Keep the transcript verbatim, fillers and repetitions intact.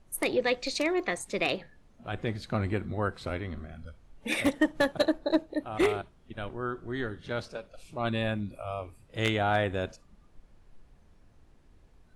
that you'd like to share with us today? I think it's going to get more exciting, Amanda. uh, you know, we're we are just at the front end of A I that